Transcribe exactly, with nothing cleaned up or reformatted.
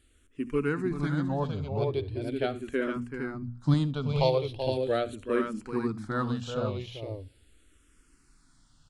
He put everything in order, mended his caftan, cleaned and polished his brass plates till it fairly shone.